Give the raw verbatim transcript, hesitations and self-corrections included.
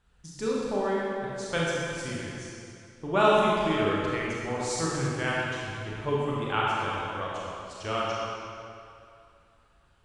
Distillatory and expensive proceedings. The wealthy pleader obtains a more certain advantage than he could hope from the accidental corruption of his judge.